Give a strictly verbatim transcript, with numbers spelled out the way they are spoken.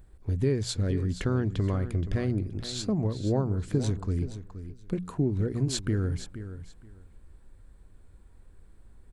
With this, I returned to my companions, somewhat warmer physically, but cooler in spirit.